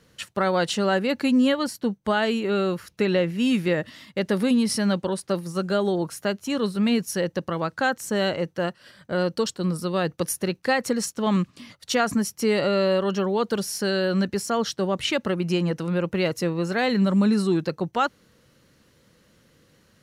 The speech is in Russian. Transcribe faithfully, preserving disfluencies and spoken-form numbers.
в права человека и не выступай э, в Тель-Авиве. Это вынесено просто в заголовок статьи. Разумеется, это провокация, это э, то, что называют подстрекательством. В частности, э, Роджер Уотерс э, написал, что вообще проведение этого мероприятия в Израиле нормализует оккупацию.